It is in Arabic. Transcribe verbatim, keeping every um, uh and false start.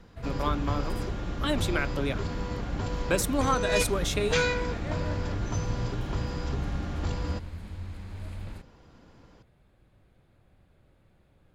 البراند مالهم ما يمشي مع الطبيعة. بس مو هذا أسوأ شيء.